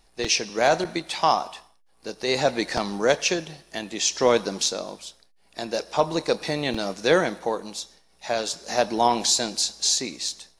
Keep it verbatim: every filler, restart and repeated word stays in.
They should rather be taught that they have become wretched and destroyed themselves, and that public opinion of their importance has had long since ceased.